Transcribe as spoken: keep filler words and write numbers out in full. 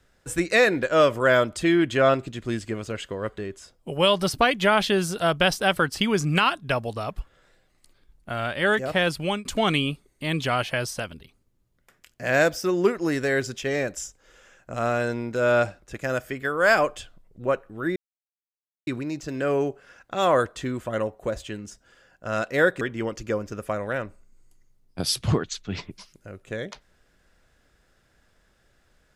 It's the end of round two. John, could you please give us our score updates? Well, despite Josh's uh, best efforts, he was not doubled up. Uh, Eric yep. has one twenty, and Josh has seventy. Absolutely, there's a chance. Uh, and uh, to kind of figure out what really we need to know our two final questions. Uh, Eric, do you want to go into the final round? Uh, sports, please. Okay.